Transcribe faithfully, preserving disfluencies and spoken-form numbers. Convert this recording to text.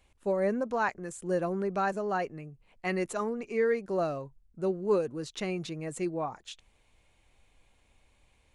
For in the blackness lit only by the lightning and its own eerie glow, the wood was changing as he watched.